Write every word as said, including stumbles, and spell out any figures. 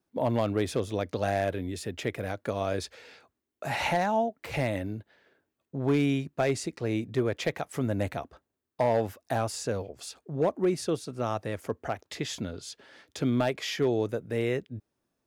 online resources like GLAD, and you said, check it out, guys. How can we basically do a checkup from the neck up of ourselves? What resources are there for practitioners to make sure that they're